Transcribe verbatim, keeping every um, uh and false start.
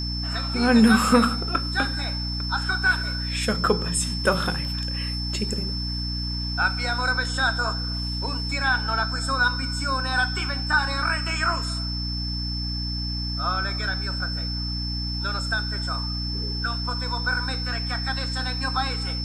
Oh no. Sciocco Basito. Ci credo. Abbiamo rovesciato un tiranno la cui sola ambizione era diventare il re dei Rus. Oleg era mio fratello. Nonostante ciò, non potevo permettere che accadesse nel mio paese.